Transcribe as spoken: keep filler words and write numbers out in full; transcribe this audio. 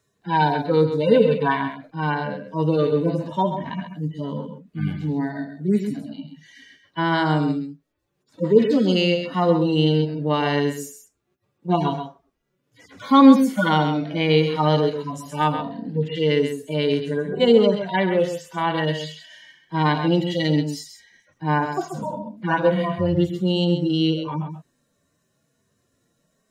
uh, go away with that, uh, although it wasn't called that until much more recently. Um, originally, Halloween was, well, comes from a holiday called Samhain, which is a sort of Gaelic, Irish, Scottish, uh, ancient uh, festival that would happen between the